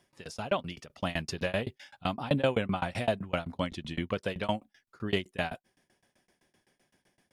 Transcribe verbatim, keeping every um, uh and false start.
this. I don't need to plan today. Um, I know in my head what I'm going to do, but they don't create that